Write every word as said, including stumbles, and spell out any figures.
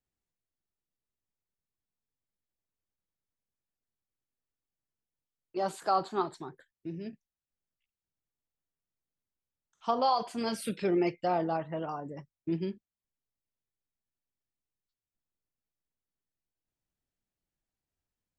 Yastık altına atmak. Hı hı. Halı altına süpürmek derler herhalde. Hı hı.